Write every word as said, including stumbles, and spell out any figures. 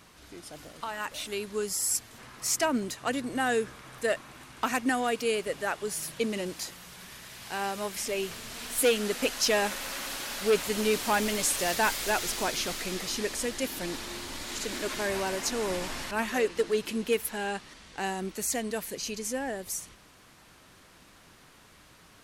I actually was stunned. I didn't know that, I had no idea that that was imminent. Um, obviously, seeing the picture with the new Prime Minister, that, that was quite shocking because she looked so different. She didn't look very well at all. I hope that we can give her um, the send-off that she deserves.